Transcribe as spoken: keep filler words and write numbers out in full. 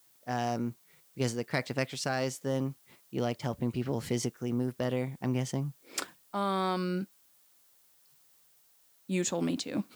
um, because of the corrective exercise, then you liked helping people physically move better, I'm guessing? Um, you told me to.